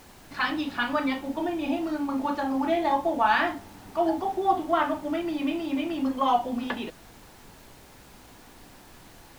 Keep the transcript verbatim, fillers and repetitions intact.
ครั้งกี่ครั้งวันนี้กูก็ไม่มีให้มึงมึงควรจะรู้ได้แล้วปะวะก็กูก็พูดทุกวันว่ากูไม่มีไม่มีไม่มีมึงรอกูมีดิ